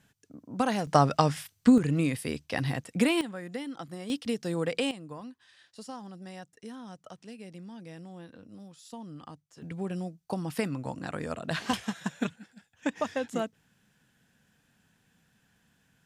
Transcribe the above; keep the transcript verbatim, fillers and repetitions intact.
bara helt av, av pur nyfikenhet. Grejen var ju den att när jag gick dit och gjorde en gång så sa hon åt mig att, ja, att, att lägga i din mage är nog, nog sån att du borde nog komma fem gånger och göra det här. Det var helt så att